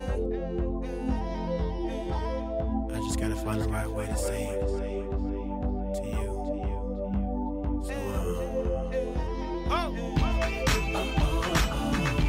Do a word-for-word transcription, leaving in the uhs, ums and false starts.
I just gotta find the right way to say it to you. So, uh, oh.